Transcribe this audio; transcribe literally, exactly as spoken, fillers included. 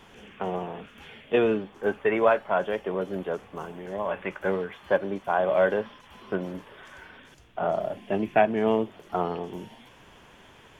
Uh, it was a citywide project. It wasn't just my mural. I think there were seventy-five artists and uh, seventy-five murals. Um,